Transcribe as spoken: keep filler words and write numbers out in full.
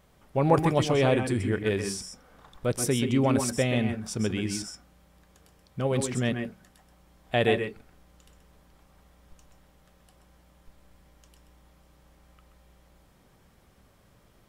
One more thing I'll show you how to do here is, let's say you do want to span some of these. No instrument, edit.